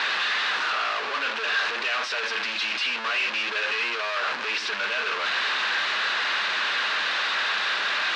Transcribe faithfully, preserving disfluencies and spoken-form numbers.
Uh, one of the, the downsides of D G T might be that they are based in the Netherlands.